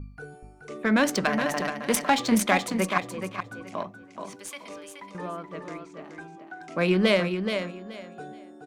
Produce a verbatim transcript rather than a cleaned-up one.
For most of us, most of us this question starts with the captain, the captain, specifically the role of the barista. Where you live, where you live, you live.